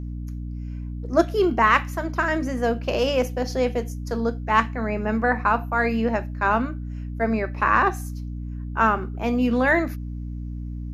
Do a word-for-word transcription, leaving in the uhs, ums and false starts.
Looking back sometimes is okay, especially if it's to look back and remember how far you have come from your past. Um, and you learn